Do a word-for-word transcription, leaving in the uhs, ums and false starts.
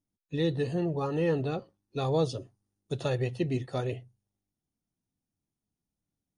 Lê di hin waneyan de lawaz im, bi taybetî bîrkarî